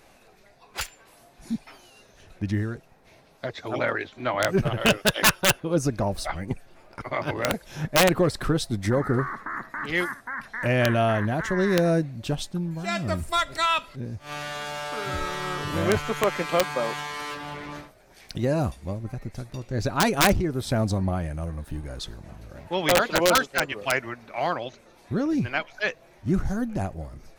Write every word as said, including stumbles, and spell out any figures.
Did you hear it? That's hilarious. No, I have not heard it. It was a golf swing. Oh, right. And, of course, Chris the Joker. You. And, uh, naturally, uh, Justin Brown. Shut the fuck up! Yeah. We missed the fucking tugboat. Yeah, well, we got the tugboat there. I, I hear the sounds on my end. I don't know if you guys hear them. Right? Well, we oh, heard so the first time you played with Arnold. Really? And that was it. You heard that one.